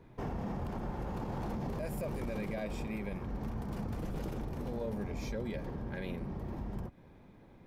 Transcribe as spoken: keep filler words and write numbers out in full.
That's something that a guy should even pull over to show you. I mean,